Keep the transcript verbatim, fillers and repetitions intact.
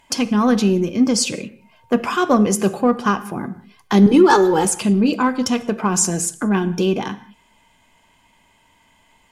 technology in the industry. The problem is the core platform. A new L O S can re-architect the process around data.